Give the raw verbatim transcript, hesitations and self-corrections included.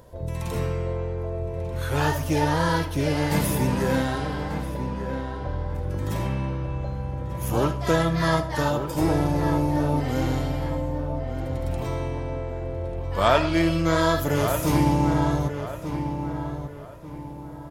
Χάδια και φιλιά, βόλτα να τα πούμε, πάλι να βρεθούμε.